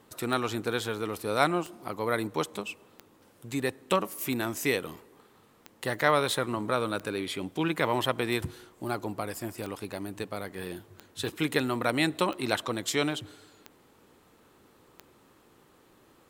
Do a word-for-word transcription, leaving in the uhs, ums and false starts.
gestionar los intereses de los ciudadanos, a cobrar impuestos, director financiero, que acaba de ser nombrado en la televisión pública. Vamos a pedir una comparecencia, lógicamente, para que se explique el nombramiento y las conexiones.